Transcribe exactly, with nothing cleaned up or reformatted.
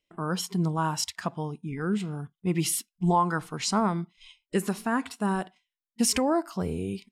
unearthed in the last couple years, or maybe longer for some, is the fact that historically,